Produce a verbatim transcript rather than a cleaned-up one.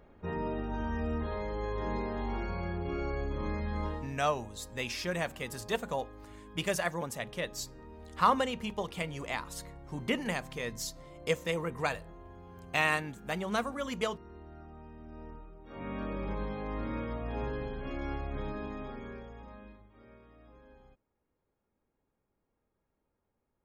knows they should have kids is difficult because everyone's had kids. How many people can you ask who didn't have kids if they regret it? And then you'll never really be able to.